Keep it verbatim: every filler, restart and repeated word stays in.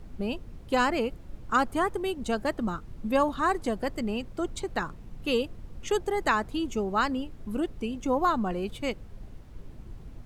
મેં ક્યારેક આધ્યાત્મિક જગતમાં વ્યવહાર જગતને તુચ્છતા કે ક્ષુદ્રતાથી જોવાની વૃત્તિ જોવા મળે છે.